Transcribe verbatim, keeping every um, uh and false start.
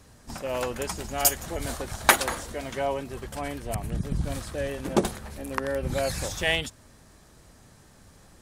So this is not equipment that's, that's going to go into the claim zone. This is going to stay in the, in the rear of the vessel. Change